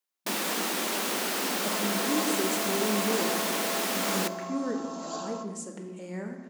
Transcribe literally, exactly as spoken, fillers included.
The embraces the in and the purity and lightness of the air